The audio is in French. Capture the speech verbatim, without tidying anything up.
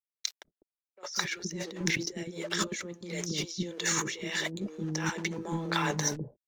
Lorsque Joseph de Puisaye rejoignit la division de Fougères, il monta rapidement en grade.